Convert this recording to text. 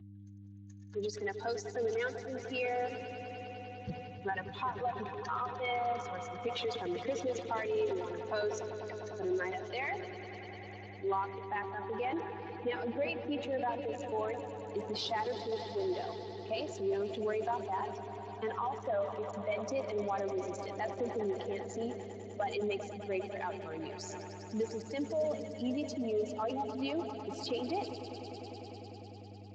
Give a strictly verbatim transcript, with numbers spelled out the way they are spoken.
We're just going to post some announcements here. Got a potluck in the office or some pictures from the Christmas party we want to post. Put them right up there. Lock it back up again. Now, a great feature about this board is the shatterproof window. Okay, so you don't have to worry about that. And also, it's vented and water resistant. That's something you can't see, but it makes it great for outdoor use. So this is simple, it's easy to use. All you have to do is change it.